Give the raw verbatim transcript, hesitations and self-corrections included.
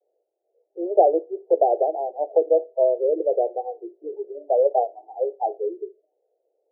این روشی است که بعداً آنها خود را فاعل و در مهندسی علوم و یا برنامه‌های فضایی بشناسند.